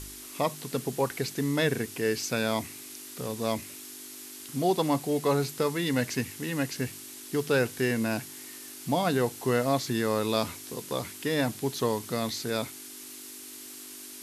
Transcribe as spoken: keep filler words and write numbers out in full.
Hattutemppu-podcastin merkeissä ja tuota, muutama kuukausi sitten viimeksi, viimeksi juteltiin maajoukkueen asioilla tuota, G M Putsoon kanssa ja